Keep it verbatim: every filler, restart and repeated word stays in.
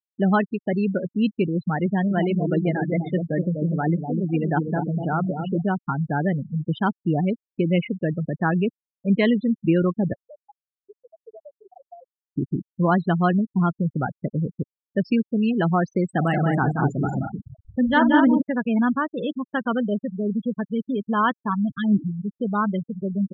लाहौर के करीब पीर के रोज मारे जाने वाले मुबैना दहशतगर्दों के हवाले से वज़ीर दाखिला पंजाब शुजा खानजादा ने इंकशाफ किया है कि दहशतगर्दों का टारगेट इंटेलिजेंस ब्यूरो का दफ्तर थी। वो आज लाहौर में सहाफ़ियों से बात कर रहे थे। तफसील सुनिए लाहौर से सबा पंजाब में मिनिस्टर का कहना था कि एक हफ्ता कबल दहशतगर्दी के खतरे की इतलात सामने आई थी, जिसके बाद दहशतगर्दों के